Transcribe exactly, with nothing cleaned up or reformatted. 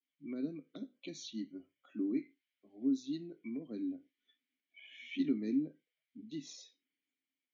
Madame Incassive, Chloé, Rosine Morel, Philomèle, dix.